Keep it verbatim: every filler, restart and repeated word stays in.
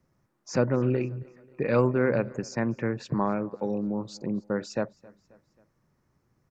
Suddenly, the elder at the center smiled almost imperceptibly.